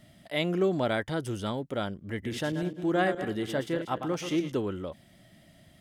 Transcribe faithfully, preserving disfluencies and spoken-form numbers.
Anglo Maratha झुजा उपरांत ब्रिटीशांनी पुराय प्रदेशाचेर आपलो शेक दवरलो.